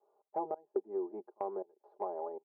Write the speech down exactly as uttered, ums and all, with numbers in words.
"How nice of you," he commented, smiling.